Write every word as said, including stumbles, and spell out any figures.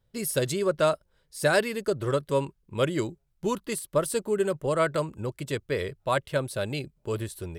పూర్తి సజీవత, శారీరక దృఢత్వం మరియు పూర్తి స్పర్శ కూడిన పోరాటం నొక్కి చెప్పే పాఠ్యాంశాన్ని బోధిస్తుంది.